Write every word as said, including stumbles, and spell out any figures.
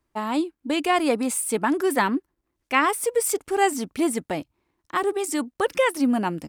आइ! बे गारिआ बेसेबां गोजाम, गासिबो सिटफोरा जिफ्लेजोब्बाय आरो बे जोबोद गाज्रि मोनामदों!